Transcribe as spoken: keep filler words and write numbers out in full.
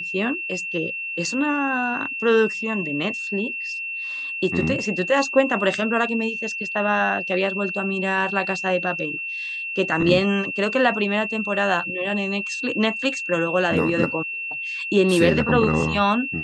es que es una producción de Netflix y tú te, Mm. si tú te das cuenta, por ejemplo, ahora que me dices que estaba, que habías vuelto a mirar La Casa de Papel, que Mm. también creo que en la primera temporada no era de Netflix, Netflix, pero luego la No, debió de la- comprar. Y el sí, nivel de la compró. producción